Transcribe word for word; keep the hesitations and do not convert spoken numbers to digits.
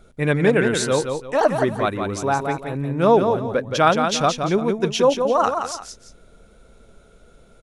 In a minute or so, everybody was laughing, and no one but Johnny Chuck knew what the joke was.